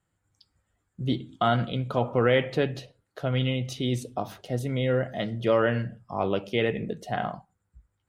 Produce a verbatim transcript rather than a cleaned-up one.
The unincorporated communities of Casimir and Jordan are located in the town.